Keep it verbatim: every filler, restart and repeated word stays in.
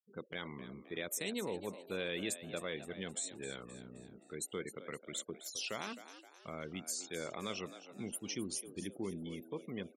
прям переоценивал. Вот если давай вернемся к истории, которая происходит в США, ведь она же ну, случилась далеко не в тот момент,